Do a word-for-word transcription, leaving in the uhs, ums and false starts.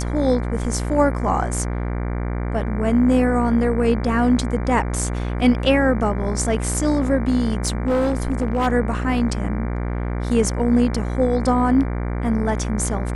its hold with his foreclaws. But when they are on their way down to the depths, and air bubbles like silver beads roll through the water behind him, he is only to hold on and let himself